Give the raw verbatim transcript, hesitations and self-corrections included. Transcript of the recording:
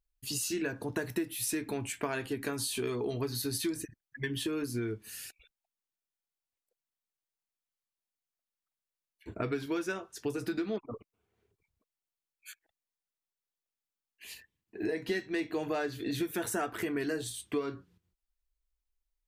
difficile à contacter, tu sais, quand tu parles à quelqu'un sur, en réseaux sociaux, c'est la même chose. euh. Ah bah je vois ça, c'est pour ça que je te demande. T'inquiète mec, on va, je vais, je vais faire ça après, mais là je dois